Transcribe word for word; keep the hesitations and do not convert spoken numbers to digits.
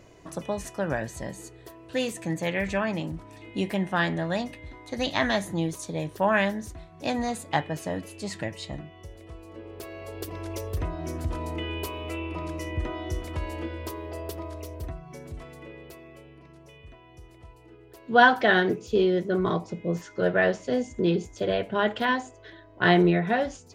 multiple sclerosis. Please consider joining. You can find the link to the M S News Today forums in this episode's description. Welcome to the Multiple Sclerosis News Today podcast. I'm your host,